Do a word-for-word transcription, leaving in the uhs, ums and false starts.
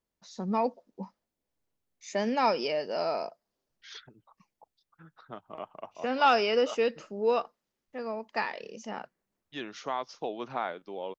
神脑骨，神老爷的神老爷的学徒，这个我改一下。印刷错误太多了。